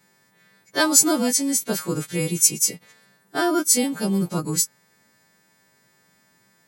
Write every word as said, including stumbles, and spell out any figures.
Там основательность подхода в приоритете. А вот тем, кому на погост